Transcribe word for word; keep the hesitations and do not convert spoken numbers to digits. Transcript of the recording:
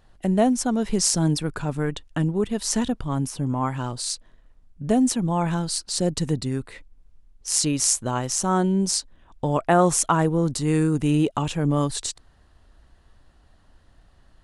And then some of his sons recovered, and would have set upon Sir Marhaus. Then Sir Marhaus said to the Duke, Cease thy sons, or else I will do the uttermost.